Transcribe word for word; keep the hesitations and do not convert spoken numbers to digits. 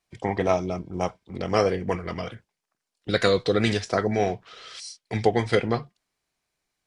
Es como que la, la, la, la madre, bueno, la madre, la que adoptó a la niña está como un poco enferma